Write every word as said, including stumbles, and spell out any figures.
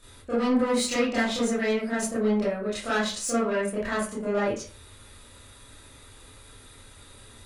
The wind blew straight dashes of rain across the window, which flashed silver as they passed through the light.